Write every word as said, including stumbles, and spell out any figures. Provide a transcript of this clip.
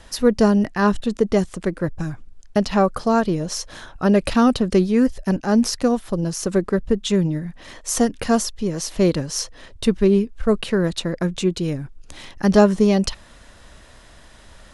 These were done after the death of Agrippa, and how Claudius, on account of the youth and unskilfulness of Agrippa Junior, sent Cuspius Fadus to be procurator of Judea, and of the entire